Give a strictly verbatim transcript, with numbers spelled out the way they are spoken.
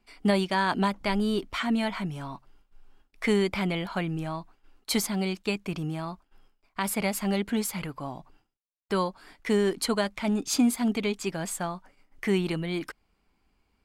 너희가 마땅히 파멸하며 그 단을 헐며 주상을 깨뜨리며 아세라상을 불사르고 또 그 조각한 신상들을 찍어서 그 이름을